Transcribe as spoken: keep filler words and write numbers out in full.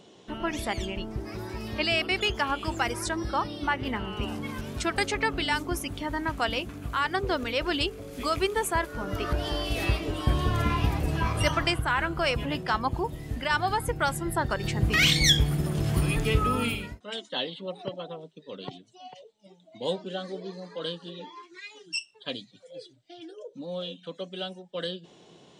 पड़ सारे हेले एबे भी काहाकू पारिश्रमिक मागी नाहंती। छोट छोट पिलांकु शिक्षादान कले आनंद मिले बोली गोविंद सार कहते। सेपटे सारंको एभली काम को ग्रामवासी प्रशंसा करिसेंती। चालीस वर्ष पाखापाखि पढ़े बहु पिला भी पढ़े छाड़ी मो छोट पिला पढ़े